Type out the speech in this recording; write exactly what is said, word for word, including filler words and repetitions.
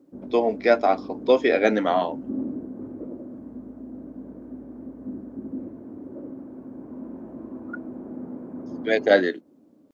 حطهم كده على الخطافي اغني معاهم. سمعت ادل.